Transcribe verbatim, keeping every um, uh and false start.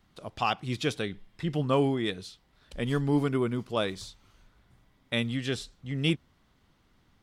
a pop. He's just a people know who he is, and you're moving to a new place, and you just you need